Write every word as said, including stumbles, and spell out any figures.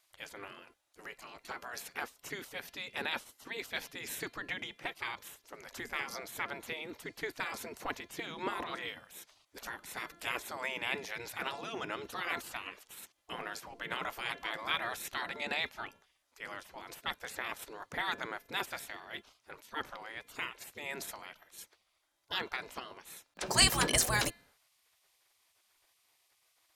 is an on. The recall covers F two fifty and F three fifty Super Duty pickups from the two thousand seventeen to two thousand twenty-two model years. The trucks have gasoline engines and aluminum drive shafts. Owners will be notified by letter starting in April. Dealers will inspect the shafts and repair them if necessary and properly attach the insulators. I'm Ben Thomas. Cleveland is where the